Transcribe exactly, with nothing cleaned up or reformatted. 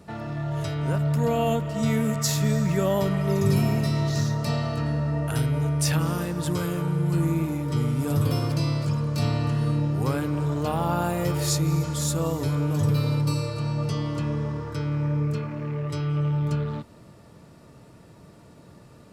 that brought you to your knees, and the times when we were young, when life seemed so long.